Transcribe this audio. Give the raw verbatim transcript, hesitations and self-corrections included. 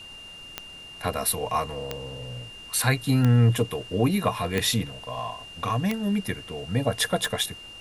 ただそう、あのー最近ちょっと老いが激しいのが、画面を見てると目がチカチカして